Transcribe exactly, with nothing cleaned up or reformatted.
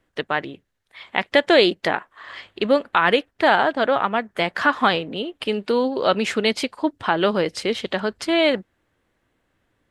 করতে পারি। একটা তো এইটা, এবং আরেকটা ধরো আমার দেখা হয়নি কিন্তু আমি শুনেছি খুব ভালো হয়েছে, সেটা হচ্ছে